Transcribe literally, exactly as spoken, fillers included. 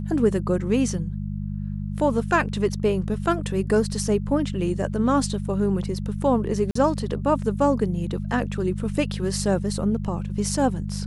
and with a good reason. For the fact of its being perfunctory goes to say pointedly that the master for whom it is performed is exalted above the vulgar need of actually proficuous service on the part of his servants.